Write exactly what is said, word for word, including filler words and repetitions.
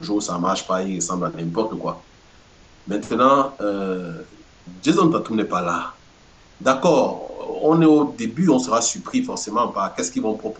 jour ça marche pas, il ressemble à n'importe quoi. Maintenant, euh, Jason Tatum n'est pas là. D'accord, on est au début, on sera surpris forcément par qu'est-ce qu'ils vont proposer.